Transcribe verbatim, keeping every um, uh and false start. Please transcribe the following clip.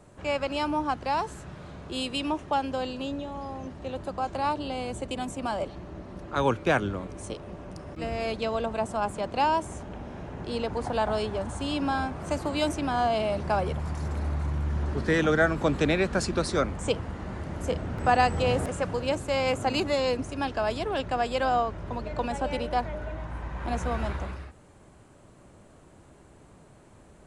Que veníamos atrás y vimos cuando el niño que lo chocó atrás le, se tiró encima de él. ¿A golpearlo? Sí. Le llevó los brazos hacia atrás y le puso la rodilla encima. Se subió encima del caballero. ¿Ustedes lograron contener esta situación? Sí, sí. Para que se pudiese salir de encima del caballero, el caballero como que comenzó a tiritar en ese momento.